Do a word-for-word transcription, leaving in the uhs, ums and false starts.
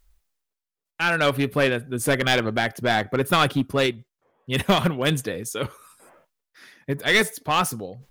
I don't know if he played the, the second night of a back-to-back, but it's not like he played, you know, on Wednesday. So it, I guess it's possible.